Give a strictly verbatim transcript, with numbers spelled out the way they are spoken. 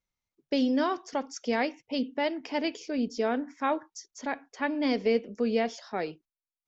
Beuno, trotsciaeth, peipen, cerrig llwydion, ffawt, tangnefydd, fwyell, hoe.